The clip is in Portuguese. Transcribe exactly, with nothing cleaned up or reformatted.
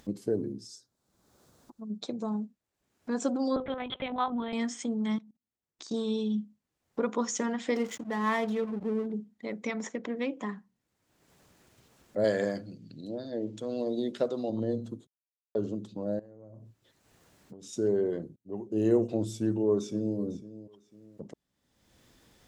muito feliz. Hum, Que bom. Mas todo mundo também tem uma mãe assim, né? Que proporciona felicidade e orgulho. Te- Temos que aproveitar. É, né? Então ali cada momento que tá junto com ela, você, eu, eu consigo assim